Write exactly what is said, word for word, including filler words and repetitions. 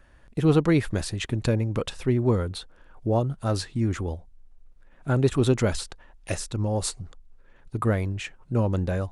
It was a brief message containing but three words, one as usual, and it was addressed Esther Mawson, The Grange, Normandale,